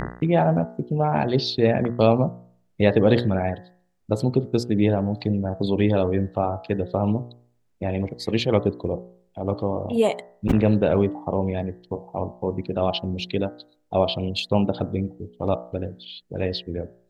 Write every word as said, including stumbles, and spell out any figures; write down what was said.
تيجي على نفسك معلش يعني، فاهمة؟ هي هتبقى رخمة أنا عارف، بس ممكن تتصلي بيها، ممكن تزوريها لو ينفع كده، فاهمة؟ يعني ما تخسريش علاقتكم، لا. علاقة هي من جامدة قوي بحرام يعني تروح على الفاضي كده، أو عشان مشكلة، أو عشان الشيطان دخل بينكم، فلا بلاش بلاش بجد.